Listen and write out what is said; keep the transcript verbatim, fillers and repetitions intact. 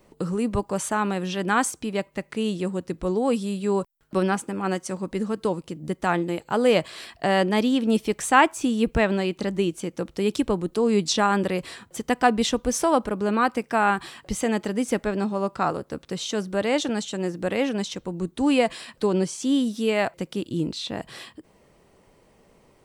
глибоко саме вже наспів, як такий, його типологію, бо в нас немає на цього підготовки детальної, але е, на рівні фіксації певної традиції, тобто які побутують жанри, це така більш описова проблематика, пісенна традиція певного локалу, тобто що збережено, що не збережено, що побутує, то носій є, таке інше.